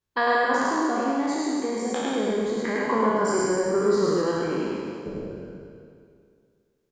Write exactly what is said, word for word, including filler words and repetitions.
Además, compagina su intensa actividad musical con la faceta de profesor de batería.